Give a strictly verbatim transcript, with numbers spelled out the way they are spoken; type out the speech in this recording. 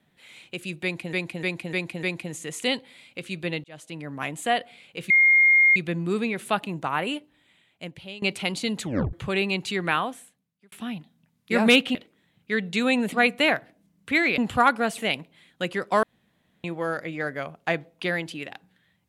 If you've been, been, been, been, been consistent, if you've been adjusting your mindset, if you've been moving your fucking body and paying attention to what you're putting into your mouth, you're fine. You're yeah. making it. You're doing this right there. Period. Progress thing. Like you're already you were a year ago. I guarantee you that.